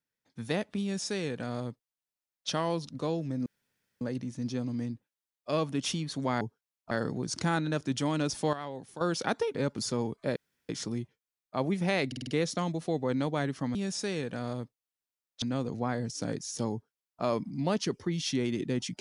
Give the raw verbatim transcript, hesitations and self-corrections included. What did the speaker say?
That being said, uh, Charles Goldman, ladies and gentlemen, of the Chiefs Wire, was kind enough to join us for our first, I think, episode, actually. Uh, we've had guests on before, but nobody from being said, uh, another wire site. So uh, much appreciated that you